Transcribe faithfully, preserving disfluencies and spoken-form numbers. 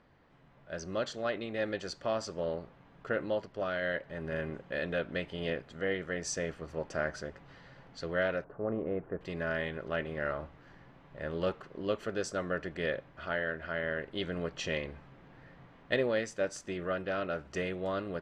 as much lightning damage as possible, crit multiplier, and then end up making it very, very safe with Voltaxic. So we're at a twenty-eight fifty-nine lightning arrow, and look look for this number to get higher and higher even with chain. Anyways, that's the rundown of day one with